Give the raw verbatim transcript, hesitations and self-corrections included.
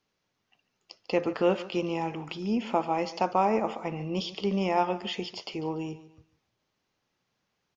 Der Begriff Genealogie verweist dabei auf eine nichtlineare Geschichtstheorie.